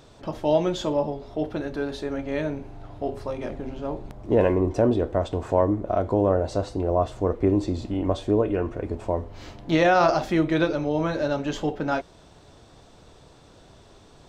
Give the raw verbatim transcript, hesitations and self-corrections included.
performance, so we're hoping to do the same again and hopefully get a good result. Yeah, and I mean, in terms of your personal form, a goal or an assist in your last four appearances, you must feel like you're in pretty good form. Yeah, I feel good at the moment, and I'm just hoping that